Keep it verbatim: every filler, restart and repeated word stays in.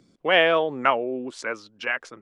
Well, no, says Jackson.